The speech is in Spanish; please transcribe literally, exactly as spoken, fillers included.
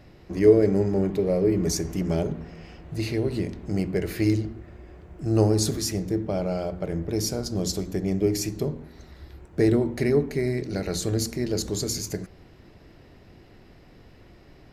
Dio en un momento dado y me sentí mal. Dije, oye, mi perfil no es suficiente para, para empresas, no estoy teniendo éxito, pero creo que la razón es que las cosas están